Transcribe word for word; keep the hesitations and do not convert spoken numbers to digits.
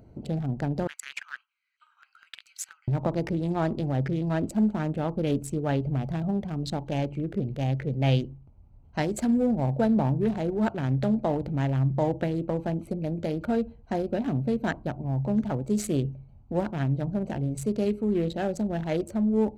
進行更多嘅制裁。北韓拒絕接受聯合國嘅決議案，認為決議案侵犯咗佢哋自衛同埋太空探索嘅主權嘅權利。喺侵烏俄軍忙於喺烏克蘭東部同埋南部被部分佔領地區係舉行非法入俄公投之時，烏克蘭總統澤連斯基呼籲所有生活喺侵烏